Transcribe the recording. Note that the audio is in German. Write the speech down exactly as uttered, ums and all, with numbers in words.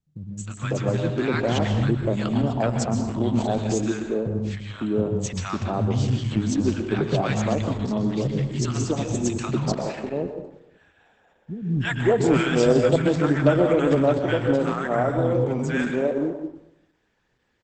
Der Waldhütte-Berg steht bei mir auch ganz oben auf der Liste für Zitate. Diese Wildhütte-Berg, ich weiß nicht genau, wieso hast du dieses Zitat ausgewählt? Ja gut, ich habe natürlich lange darüber nachgedacht, meine Frage, und wer